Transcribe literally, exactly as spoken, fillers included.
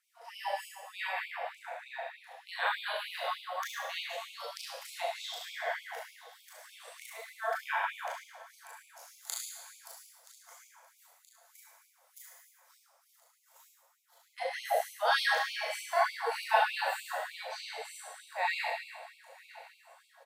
But it's probably about your financials, okay?